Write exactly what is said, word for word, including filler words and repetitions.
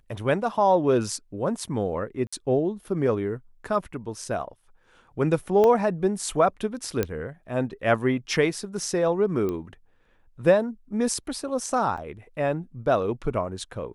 And when the hall was once more its old, familiar, comfortable self, when the floor had been swept of its litter, and every trace of the sail removed, then Miss Priscilla sighed, and Bellew put on his coat.